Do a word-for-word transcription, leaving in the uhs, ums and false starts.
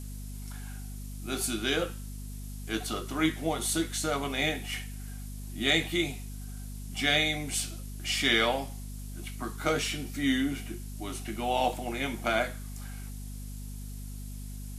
This is it. It's a three point six seven inch Yankee James shell. It's percussion fused. It was to go off on impact.